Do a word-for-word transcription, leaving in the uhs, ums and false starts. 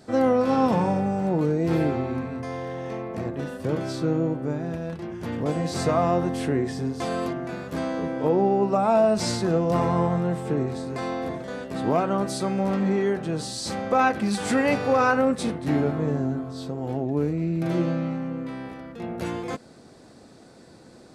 They're a long way, and he felt so bad when he saw the traces of old lies still on their faces. So why don't someone here just spike his drink? Why don't you do him in some old way?